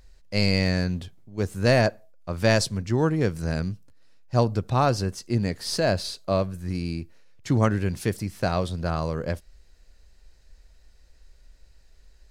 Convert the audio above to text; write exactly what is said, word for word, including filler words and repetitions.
And with that, a vast majority of them held deposits in excess of the two hundred fifty thousand dollars F